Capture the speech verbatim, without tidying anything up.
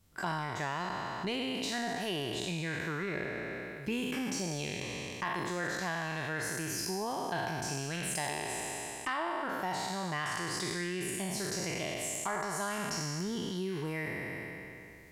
Job may turn a page in your career. Be continued at the Georgetown University School of Continuing Studies. Our professional master's degrees and certificates are designed to meet you where